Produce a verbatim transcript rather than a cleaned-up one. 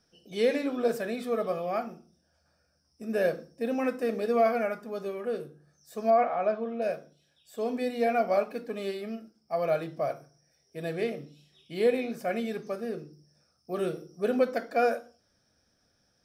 ஏழில் உள்ள சனீஸ்வர பகவான் இந்த திருமணத்தை மெதுவாக நடத்துவதோடு சுமார் அழகுள்ள சோம்பேறியான வாழ்க்கை துணையையும் அவர் அளிப்பார். எனவே ஏழில் சனி இருப்பது ஒரு விரும்பத்தக்க